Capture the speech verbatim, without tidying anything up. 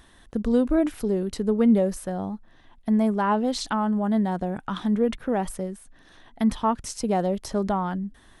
The bluebird flew to the window-sill, and they lavished on one another a hundred caresses, and talked together till dawn.